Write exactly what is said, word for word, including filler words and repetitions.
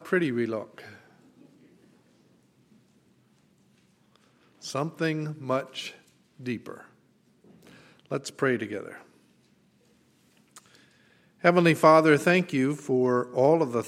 Pretty we look. Something much deeper. Let's pray together. Heavenly Father, thank you for all of the